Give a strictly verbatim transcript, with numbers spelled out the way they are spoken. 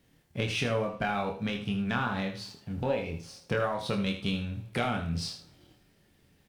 a show about making knives and blades. They're also making guns.